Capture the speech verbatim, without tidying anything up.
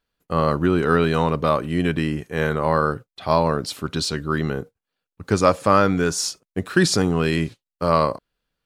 uh, really early on about unity and our tolerance for disagreement, because I find this increasingly uh,